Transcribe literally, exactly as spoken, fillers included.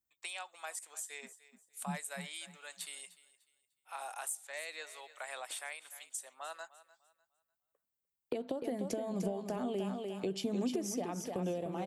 Tem algo mais que você faz aí durante a, as férias ou para relaxar aí no fim de semana? Eu tô tentando voltar a ler. Eu tinha muito esse hábito quando eu era mais